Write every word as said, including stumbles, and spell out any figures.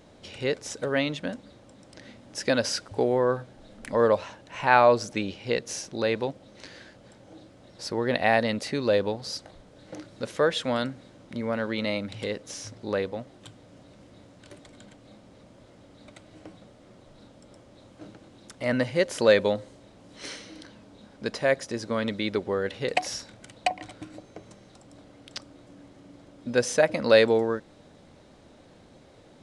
hits arrangement. It's going to score, or it'll house the hits label. So we're going to add in two labels. The first one you want to rename hits label. And the hits label, the text is going to be the word hits. The second label, we're